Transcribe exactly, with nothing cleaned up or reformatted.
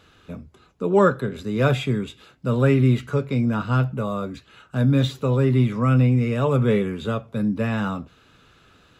The workers, the ushers, the ladies cooking the hot dogs. I miss the ladies running the elevators up and down.